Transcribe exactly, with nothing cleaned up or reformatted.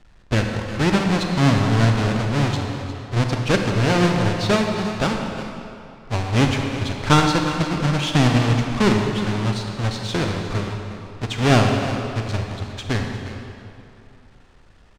that freedom is on the idea of reason, and its objective reality in itself is done, while nature is a concept of the understanding which proves, and must necessarily prove, its reality.